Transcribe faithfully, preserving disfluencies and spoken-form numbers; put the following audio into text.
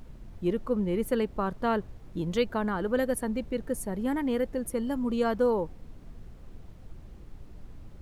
இருக்கும் நெரிசலைப் பார்த்தால் இன்றைக்கான அலுவலக சந்திப்பிற்கு சரியான நேரத்தில் செல்ல முடியாதோ?